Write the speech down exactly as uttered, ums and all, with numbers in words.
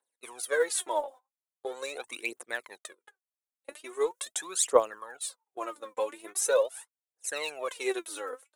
It was very small, only of the eighth magnitude, and he wrote to two astronomers, one of them Bode himself, saying what he had observed.